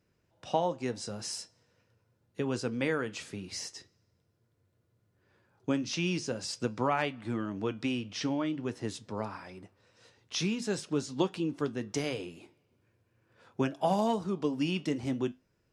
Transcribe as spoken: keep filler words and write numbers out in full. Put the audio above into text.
Paul gives us, it was a marriage feast. When Jesus, the bridegroom, would be joined with his bride, Jesus was looking for the day when all who believed in him would